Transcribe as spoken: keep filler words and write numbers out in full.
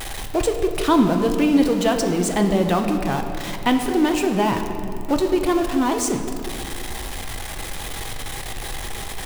What had become of the three little Jutterlys and their donkey cart? And for the matter of that, what had become of Hyacinth?